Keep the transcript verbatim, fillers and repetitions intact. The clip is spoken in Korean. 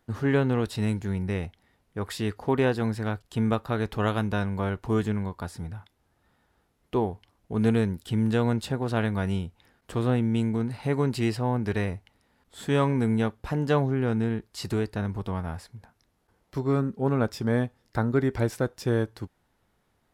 훈련으로 진행 중인데 역시 코리아 정세가 긴박하게 돌아간다는 걸 보여주는 것 같습니다. 또 오늘은 김정은 최고사령관이 조선인민군 해군 지휘사원들의 수영 능력 판정 훈련을 지도했다는 보도가 나왔습니다. 북은 오늘 아침에 단거리 발사체 두